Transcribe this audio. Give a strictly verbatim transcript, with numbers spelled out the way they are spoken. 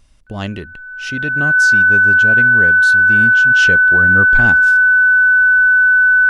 Blinded, she did not see that the jutting ribs of the ancient ship were in her path.